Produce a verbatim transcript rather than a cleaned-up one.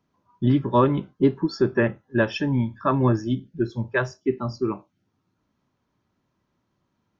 L'ivrogne époussetait la chenille cramoisie de son casque étincelant.